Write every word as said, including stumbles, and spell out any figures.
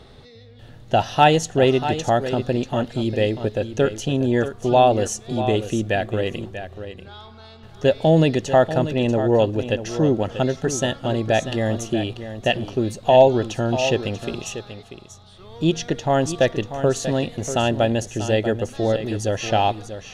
The highest rated guitar company on eBay with a thirteen year flawless eBay feedback rating. The only guitar company in the world with a true one hundred percent money-back guarantee that includes all return shipping fees. Each guitar inspected personally and signed by Mister Zager before it leaves our shop,